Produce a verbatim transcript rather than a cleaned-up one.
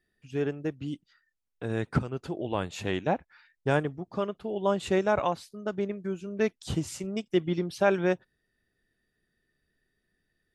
üzerinde bir e, kanıtı olan şeyler. Yani bu kanıtı olan şeyler aslında benim gözümde kesinlikle bilimsel ve